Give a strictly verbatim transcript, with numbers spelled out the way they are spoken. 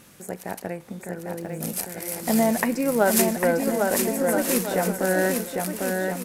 like that that I think are really unique. And then I do love these roses. This is like a jumper, jumper.